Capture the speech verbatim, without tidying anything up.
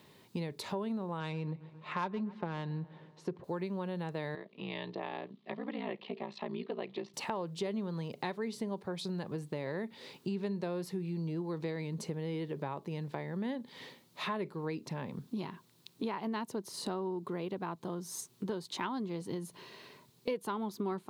you know, towing the line, having fun, supporting one another. And uh, everybody had a kick-ass time. You could like just tell genuinely every single person that was there, even those who you knew were very intimidated about the environment, had a great time. Yeah. Yeah. And that's what's so great about those, those challenges is it's almost more